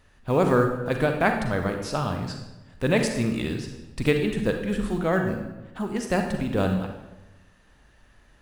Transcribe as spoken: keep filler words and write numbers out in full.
However, I've got back to my right size. The next thing is to get into that beautiful garden. How is that to be done?